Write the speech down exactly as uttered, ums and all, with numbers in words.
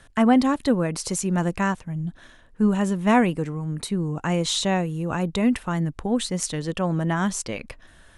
I went afterwards to see Mother Catherine, who has a very good room too. I assure you, I don't find the poor sisters at all monastic.